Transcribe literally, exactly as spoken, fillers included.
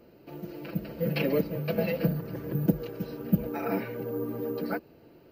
Okay, what's up?